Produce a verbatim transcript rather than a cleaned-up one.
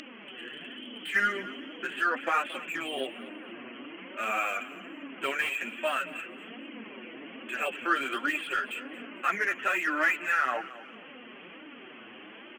to the Zero Fossil Fuel uh, donation fund to help further the research. I'm going to tell you right now,